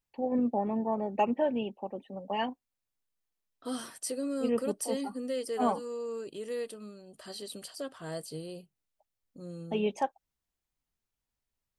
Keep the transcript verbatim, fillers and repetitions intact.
돈 버는 거는 남편이 벌어주는 거야? 아 지금은 일을 그렇지. 못해서. 근데 이제 어. 나도 일을 좀 다시 좀 찾아봐야지. 아, 일 음. 찾,